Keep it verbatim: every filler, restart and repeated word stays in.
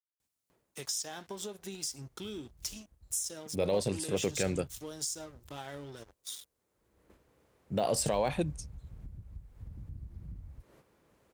Examples of these include T cells ده اللي وصل لسرعته populations كام of ده؟ influenza viral levels. ده أسرع واحد